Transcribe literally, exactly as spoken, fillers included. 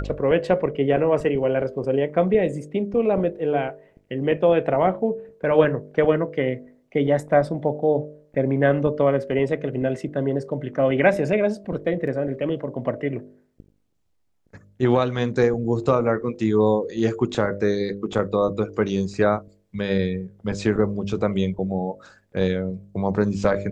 se aprovecha porque ya no va a ser igual, la responsabilidad cambia, es distinto la, la, el método de trabajo, pero bueno, qué bueno que, que ya estás un poco terminando toda la experiencia, que al final sí también es complicado. Y gracias, ¿eh? Gracias por estar interesado en el tema y por compartirlo. Igualmente, un gusto hablar contigo y escucharte, escuchar toda tu experiencia me, me sirve mucho también como, eh, como aprendizaje.